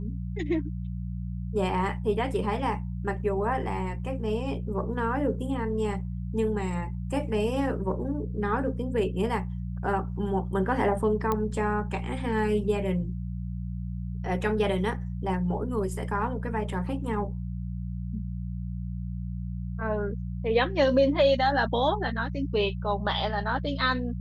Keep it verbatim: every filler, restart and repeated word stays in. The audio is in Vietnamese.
Dạ, thì đó chị thấy là mặc dù á, là các bé vẫn nói được tiếng Anh nha, nhưng mà các bé vẫn nói được tiếng Việt, nghĩa là ờ, một mình có thể là phân công cho cả hai gia đình. Ờ, trong gia đình á là mỗi người sẽ có một cái vai trò khác nhau. Ừ, thì giống như Bin Thi đó là bố là nói tiếng Việt còn mẹ là nói tiếng Anh.